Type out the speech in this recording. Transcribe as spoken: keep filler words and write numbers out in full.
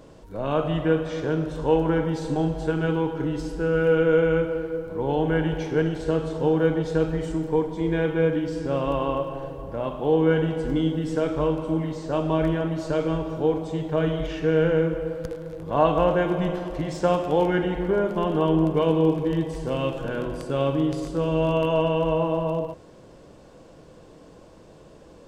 გადიდებ შენ ცხოვრების მომცემელო ქრისტე, რომელიც ჩვენისა ცხოვრებისათვის უქორწინებელისა და ყოველი წმიდისა ქალწულისა მარიამისაგან ხორცით აიშევ, ღაღადებდით ღვთისა ყოველი ქვეყანა უგალობდით სახელსავისა.